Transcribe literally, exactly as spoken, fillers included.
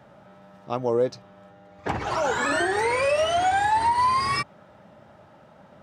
I'm worried.